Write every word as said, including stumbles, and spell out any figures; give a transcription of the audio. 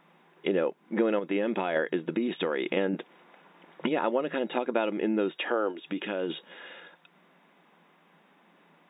you know, going on with the Empire is the B story. And, yeah, I want to kind of talk about them in those terms because